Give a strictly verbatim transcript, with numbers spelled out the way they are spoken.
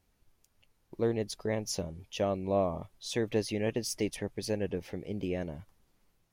Learned's grandson, John Law, served as United States Representative from Indiana.